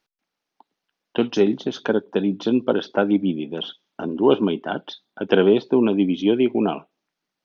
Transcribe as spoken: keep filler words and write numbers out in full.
Tots ells es caracteritzen per estar dividides, en dues meitats, a través d'una divisió diagonal.